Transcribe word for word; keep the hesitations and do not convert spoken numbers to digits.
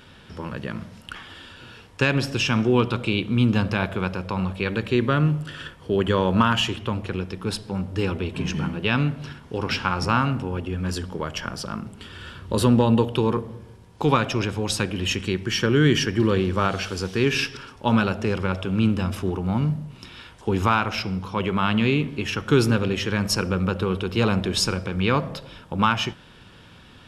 legyen. Természetesen volt, aki mindent elkövetett annak érdekében, hogy a másik tankerületi központ Délbékésben legyen, Orosházán vagy Mezőkovácsházán. Azonban dr. Kovács József országgyűlési képviselő és a gyulai városvezetés amellett érveltünk minden fórumon, hogy városunk hagyományai és a köznevelési rendszerben betöltött jelentős szerepe miatt a másik